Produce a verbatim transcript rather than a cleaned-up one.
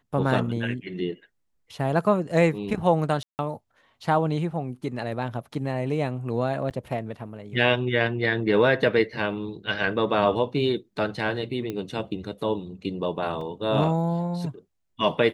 ประมาณนี้พวกสัตว์มันน่ากินดีใช่แล้วก็เอ้ยพี่พอืมงษ์ตอนเช้าเช้าวันนี้พี่พงษ์กินอะไรบ้างครับกินอะไรหรือยังหรือว่าว่าจะแพลนไปทำอะไรอยู่ยังยังยังเดี๋ยวว่าจะไปทำอาหารเบาๆเพราะพี่ตอนเช้าเนี่ยพี่เป็นคนชอบกินข้าวต้มกินเบาๆก็อ๋อออกไป